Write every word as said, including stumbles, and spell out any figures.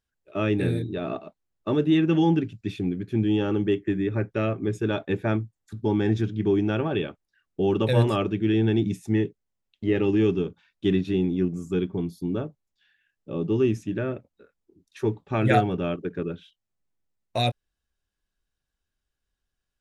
Aynen E, ya, ama diğeri de Wonderkid'ti şimdi. Bütün dünyanın beklediği, hatta mesela F M Football Manager gibi oyunlar var ya. Orada falan evet. Arda Güler'in hani ismi yer alıyordu geleceğin yıldızları konusunda. Dolayısıyla çok Ya parlayamadı Arda kadar.